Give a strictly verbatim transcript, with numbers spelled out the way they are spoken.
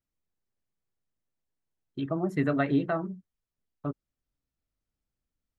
Chị có muốn sử dụng gợi ý không?